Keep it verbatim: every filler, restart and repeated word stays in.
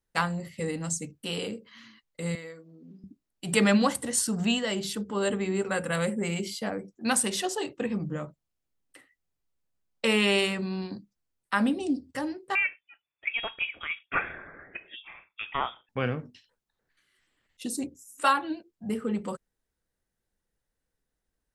canje de no sé qué, eh, y que me muestre su vida y yo poder vivirla a través de ella. ¿Viste? No sé, yo soy, por ejemplo, em, a mí me encanta, Bueno, yo soy fan de Holly Post.